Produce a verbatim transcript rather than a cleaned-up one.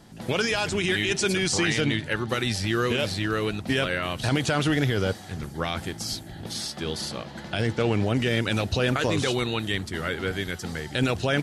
What are the odds we hear new, it's a it's new a season? New, everybody's zero yep. and zero in the playoffs. Yep. How many times are we going to hear that? And the Rockets will still suck. I think they'll win one game, and they'll play them close. I think they'll win one game, too. I, I think that's a maybe. And they'll play them